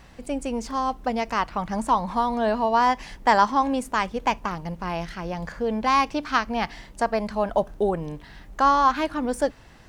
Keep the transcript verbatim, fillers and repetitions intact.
จริงๆชอบบรรยากาศของทั้งสองห้องเลยเพราะว่าแต่ละห้องมีสไตล์ที่แตกต่างกันไปค่ะอย่างคืนแรกที่พักเนี่ยจะเป็นโทนอบอุ่นก็ให้ความรู้สึก